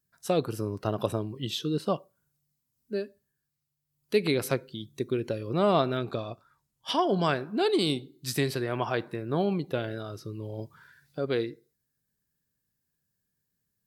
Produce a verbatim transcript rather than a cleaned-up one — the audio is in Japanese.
サークルズの田中さんも一緒でさ、で、テケがさっき言ってくれたような、なんか、は、お前、何自転車で山入ってんのみたいな、その、やっぱり、